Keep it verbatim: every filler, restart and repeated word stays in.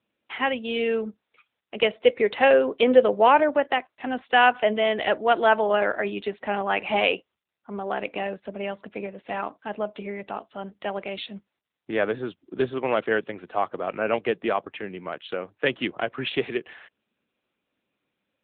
how do you, I guess, dip your toe into the water with that kind of stuff? And then at what level are, are you just kind of like, hey, I'm going to let it go. Somebody else can figure this out. I'd love to hear your thoughts on delegation. Yeah, this is this is one of my favorite things to talk about, and I don't get the opportunity much. So thank you. I appreciate it.